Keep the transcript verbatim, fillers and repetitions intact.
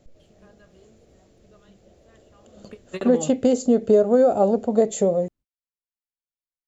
включи песню первую аллы пугачевой.